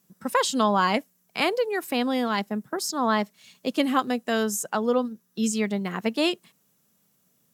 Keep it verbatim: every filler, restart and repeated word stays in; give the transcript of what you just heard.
professional life and in your family life and personal life, it can help make those a little easier to navigate.